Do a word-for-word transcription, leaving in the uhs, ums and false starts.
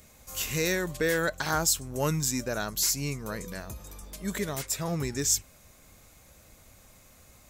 Care Bear ass onesie that I'm seeing right now. You cannot tell me this